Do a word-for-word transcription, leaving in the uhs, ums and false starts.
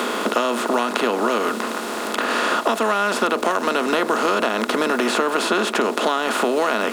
of Rock Hill Road. Authorize the Department of Neighborhood and Community Services to apply for and